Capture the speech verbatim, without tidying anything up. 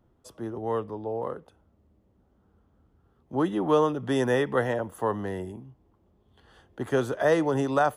This be the word of the Lord. Were you willing to be an Abraham for me? Because A, when he left